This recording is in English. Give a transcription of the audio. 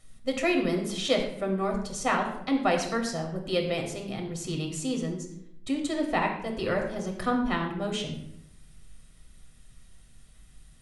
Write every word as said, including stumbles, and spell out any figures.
The trade winds shift from north to south and vice versa with the advancing and receding seasons due to the fact that the Earth has a compound motion.